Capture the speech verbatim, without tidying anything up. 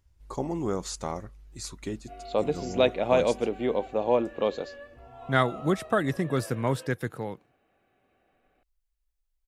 Commonwealth Star is located. So this is like a high overview of the whole process. Now, which part do you think was the most difficult?